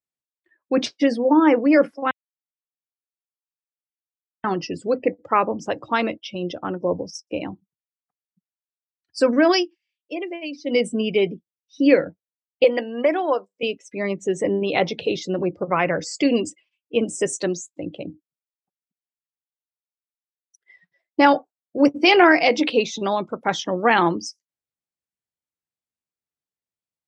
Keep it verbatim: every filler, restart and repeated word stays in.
Which is why we are flat challenges, wicked problems like climate change on a global scale. So really, innovation is needed here in the middle of the experiences and the education that we provide our students in systems thinking. Now, within our educational and professional realms,